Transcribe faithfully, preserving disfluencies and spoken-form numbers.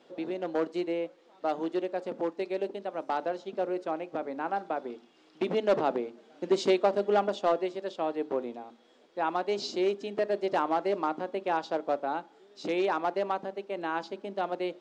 বিভিন্ন মসজিদে বা হুজুরের কাছে পড়তে গেলেও কিন্তু আমরা বাধার শিকার রয়েছে অনেকভাবে, নানানভাবে, বিভিন্নভাবে, কিন্তু সেই কথাগুলো আমরা সহজে সেটা সহজে বলি না। তো আমাদের সেই চিন্তাটা যেটা আমাদের মাথা থেকে আসার কথা, সেই আমাদের মাথা থেকে না আসে কিন্তু আমাদের